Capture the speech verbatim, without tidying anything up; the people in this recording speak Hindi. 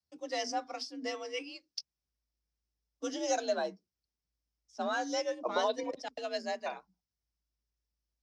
कुछ ऐसा प्रश्न दे मुझे कि कुछ भी कर ले भाई, समझ ले, क्योंकि पांच दिन में चाय का पैसा है तेरा।